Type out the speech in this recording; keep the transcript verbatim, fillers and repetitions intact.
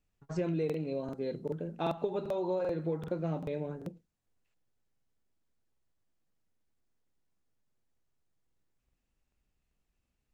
से हम ले लेंगे, वहां से एयरपोर्ट है, आपको पता होगा एयरपोर्ट का कहाँ पे है वहां से?